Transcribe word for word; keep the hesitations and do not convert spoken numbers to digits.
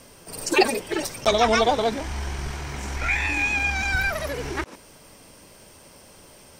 लगा लगा लगा